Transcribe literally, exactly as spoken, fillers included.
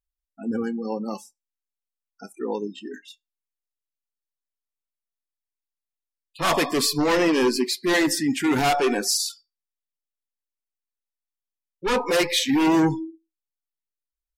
I know him well enough after all these years. Topic this morning is experiencing true happiness. What makes you